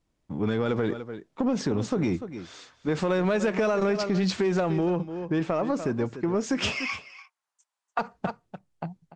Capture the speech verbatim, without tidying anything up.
O nego olha pra ele, como assim? Eu não sou gay. Daí fala, mas aquela noite que a gente fez amor. Daí ele fala, você deu porque você quis.